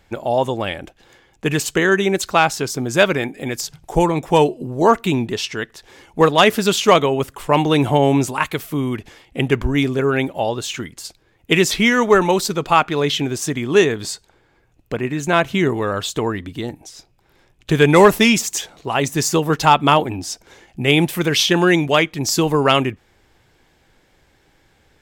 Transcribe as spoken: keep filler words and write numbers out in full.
all the land. The disparity in its class system is evident in its quote-unquote working district, where life is a struggle with crumbling homes, lack of food, and debris littering all the streets. It is here where most of the population of the city lives, but it is not here where our story begins. To the northeast lies the Silvertop Mountains, named for their shimmering white and silver rounded